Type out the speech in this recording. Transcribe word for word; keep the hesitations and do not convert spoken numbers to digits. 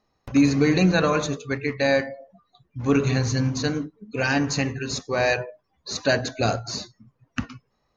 These buildings are all situated at Burghausen Grand Central Square, Stadtplatz.